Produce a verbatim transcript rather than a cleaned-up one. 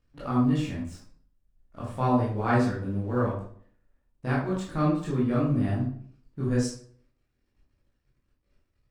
omniscience, a folly wiser than the world, that which comes to a young man who has